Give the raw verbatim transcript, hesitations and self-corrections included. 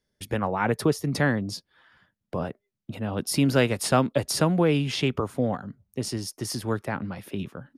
There's been a lot of twists and turns, but you know, it seems like at some at some way, shape, or form, this is this has worked out in my favor.